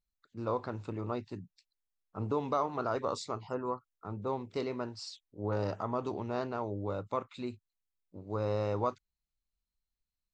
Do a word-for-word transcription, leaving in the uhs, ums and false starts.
اللي هو كان في اليونايتد. عندهم بقى هم لعيبة أصلا حلوة، عندهم تيليمانس وأمادو أونانا وباركلي ووات.